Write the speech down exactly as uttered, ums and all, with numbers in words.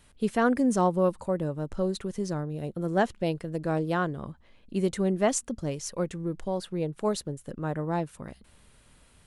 He found Gonzalvo of Cordova posed with his army on the left bank of the Garigliano, either to invest the place or to repulse reinforcements that might arrive for it.